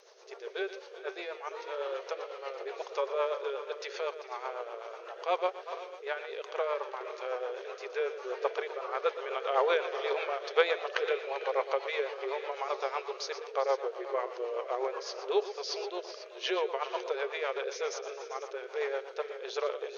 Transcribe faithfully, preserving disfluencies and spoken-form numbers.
الانتدابات هذه معناتها تم بمقتضى اتفاق مع النقابة، يعني إقرار معناتها انتداب تقريبا عدد من الأعوان اللي هم تبين من خلال المهمة الرقابية اللي هم معناتها عندهم صلة قرابة ببعض أعوان الصندوق. الصندوق جاوب على النقطة هذه على أساس أنه معناتها هذه تم إجراء